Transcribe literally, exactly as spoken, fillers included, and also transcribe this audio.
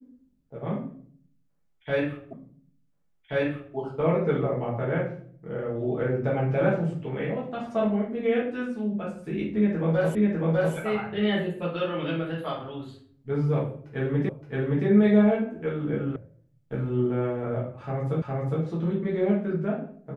تمام. حلو. حلو. واختارت ال اربعة آلاف وال تمنية آلاف وستمية، قلت اخسر مية جيجا هرتز وبس، ايه الدنيا تبقى بس بس مستقرة معايا. الدنيا هتستقر من غير ما تدفع فلوس. بالظبط. ال ميتين ميجا هرتز، ال ال ال خمسة آلاف وستمية ميجا هرتز ده